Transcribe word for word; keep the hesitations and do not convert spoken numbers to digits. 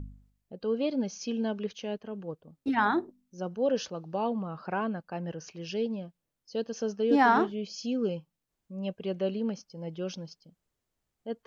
Эта уверенность сильно облегчает работу. Ja. Заборы, шлагбаумы, охрана, камеры слежения – все это создает Ja. иллюзию силы, непреодолимости, надежности. Это